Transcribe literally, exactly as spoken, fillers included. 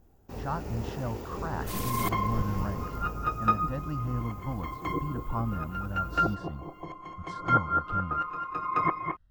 Shot and shell crashed into the northern ranks, and the deadly hail of bullets beat upon them without ceasing. But still they came.